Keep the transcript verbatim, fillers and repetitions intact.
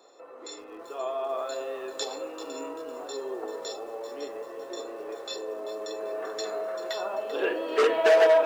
বিদায় বন্ধু